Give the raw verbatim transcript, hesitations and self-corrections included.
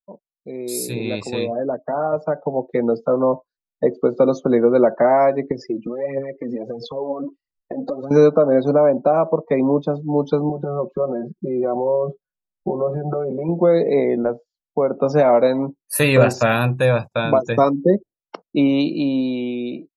eh, la Sí, sí. comodidad de la casa, como que no está uno expuesto a los peligros de la calle, que si llueve, que si hace sol. Entonces eso también es una ventaja porque hay muchas, muchas, muchas opciones. Digamos, uno siendo bilingüe, eh, las puertas se abren Sí, pues bastante, bastante. bastante y, y,